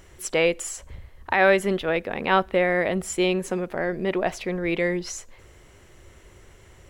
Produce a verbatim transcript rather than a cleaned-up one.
States. I always enjoy going out there and seeing some of our Midwestern readers.